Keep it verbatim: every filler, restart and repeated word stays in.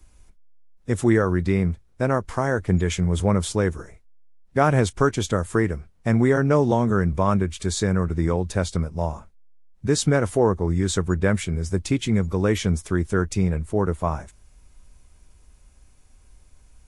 If we are redeemed, then our prior condition was one of slavery. God has purchased our freedom, and we are no longer in bondage to sin or to the Old Testament law. This metaphorical use of redemption is the teaching of Galatians three thirteen and four to five.